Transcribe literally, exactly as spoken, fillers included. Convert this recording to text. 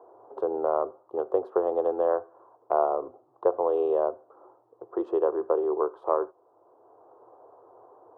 And, uh, you know, thanks for hanging in there. Um, definitely uh, appreciate everybody who works hard.